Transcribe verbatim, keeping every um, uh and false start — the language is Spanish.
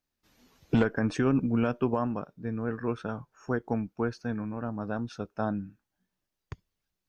La canción "Mulato Bamba" de Noel Rosa fue compuesta en honor a Madame Satán.